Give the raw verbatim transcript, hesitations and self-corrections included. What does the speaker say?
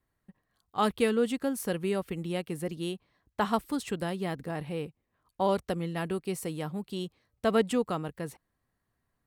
Archaeological survey of India کے ذریعے تحفظ شدہ یادگار ہے اور تمل ناڈو کے سیاحوں کی توجہ کا مرکز ہے۔